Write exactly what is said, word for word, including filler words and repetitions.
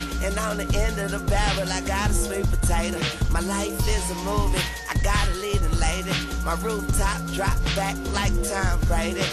And on the end of the barrel, I got a sweet potato. My life is a movie, I got a leading lady. My rooftop drop back like Tom Brady.